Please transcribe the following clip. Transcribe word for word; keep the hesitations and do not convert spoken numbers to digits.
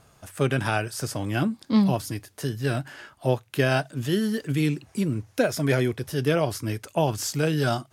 för den här säsongen, mm. avsnitt tio. Och eh, vi vill inte, som vi har gjort i tidigare avsnitt, avslöja